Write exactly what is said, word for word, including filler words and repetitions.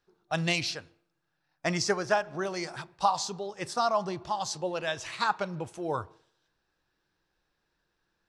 a nation. And he said, was that really possible? It's not only possible, it has happened before.